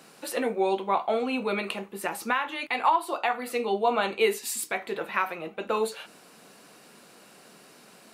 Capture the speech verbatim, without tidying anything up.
in a world where only women can possess magic, and also every single woman is suspected of having it, but those